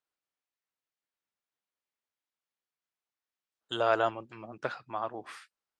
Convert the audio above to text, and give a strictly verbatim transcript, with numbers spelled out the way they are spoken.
لا، لا، من منتخب معروف.